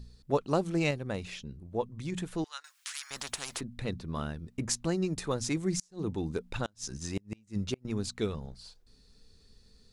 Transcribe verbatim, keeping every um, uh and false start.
What lovely animation, what beautiful unpremeditated pantomime, explaining to us every syllable that passes in these ingenuous girls.